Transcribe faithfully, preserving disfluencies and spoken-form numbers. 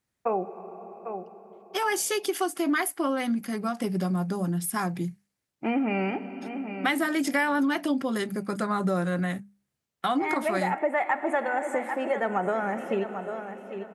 Oh, oh. Eu achei que fosse ter mais polêmica, igual teve da Madonna, sabe? Uhum, uhum. Mas a Lady Gaga, ela não é tão polêmica quanto a Madonna, né? Ela nunca é, foi. Apesar, apesar dela ser filha da Madonna, filha da Madonna, filha.